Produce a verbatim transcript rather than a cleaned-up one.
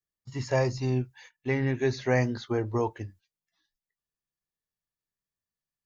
Once decisive, Leningrad's ranks were broken.